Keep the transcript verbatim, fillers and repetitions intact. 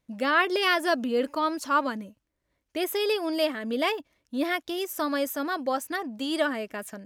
गार्डले आज भिड कम छ भने, त्यसैले उनले हामीलाई यहाँ केही समयसम्म बस्न दिइरहेका छन्।